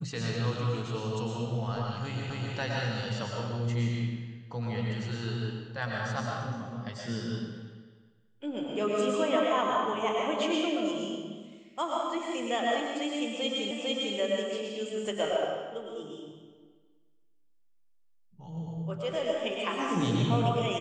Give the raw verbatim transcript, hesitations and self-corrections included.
闲的时候，就比如说周末啊，你会会带着你的小动物去公园，就是带它们散步吗？还是嗯，有机会的话，我我也我会去露营。哦，最新的最最新最新最新的兴趣就是这个了，露营。我哦，觉得你可以尝试，以后你可以